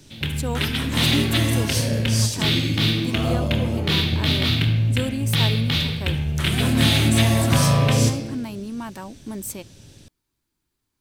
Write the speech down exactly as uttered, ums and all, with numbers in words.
चक स्निथि जौथाइनि थाखाय दिल्लीयाव गहेना आरो जरी सारिनि थाखाय बुहुमनि साबसिन बायनाय फाननायनि मादाव मोनसे।